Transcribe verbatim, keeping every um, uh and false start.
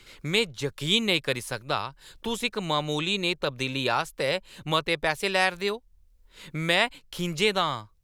में जकीन नेईं करी सकदा तुस इक ममूली नेही तब्दीली आस्तै मते पैसे लै 'रदे ओ। में खिंझे दा आं।